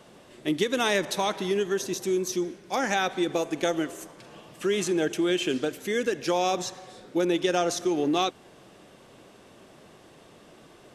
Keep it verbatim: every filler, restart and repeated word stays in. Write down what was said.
And given I have talked to university students who are happy about the government freezing their tuition, but fear that jobs when they get out of school will not